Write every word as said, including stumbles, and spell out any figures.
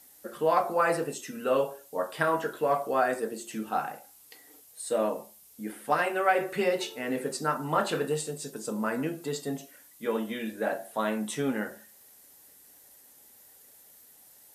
or clockwise if it's too low, or counterclockwise if it's too high. So you find the right pitch, and if it's not much of a distance, if it's a minute distance, you'll use that fine tuner.